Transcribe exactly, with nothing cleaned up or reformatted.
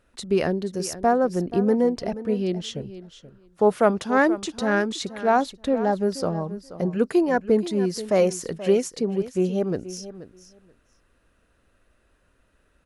to be under the spell of an imminent apprehension, for from time to time she clasped her lover's arm, and looking up into his face, addressed him with vehemence.